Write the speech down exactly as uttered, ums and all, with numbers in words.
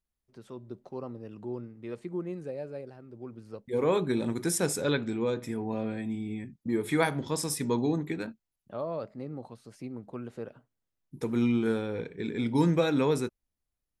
تصد الكوره من الجون، بيبقى في جونين زيها زي الهاندبول يا بالظبط. راجل انا كنت لسه هسألك دلوقتي، هو يعني بيبقى في واحد مخصص يبقى جون كده؟ اه، اتنين مخصصين من كل فرقه. طب ال- ال- الجون بقى اللي هو ذات